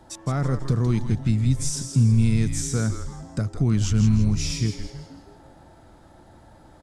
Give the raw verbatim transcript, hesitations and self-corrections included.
Пара-тройка певиц имеется такой же мощи.